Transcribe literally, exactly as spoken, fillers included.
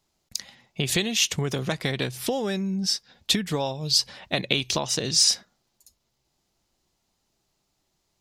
He finished with a record of four wins, two draws, and eight losses.